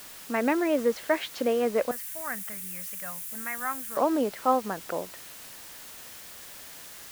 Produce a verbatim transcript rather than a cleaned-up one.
My memory is as fresh today as it was four and thirty years ago, when my wrongs were only a twelve-month-old.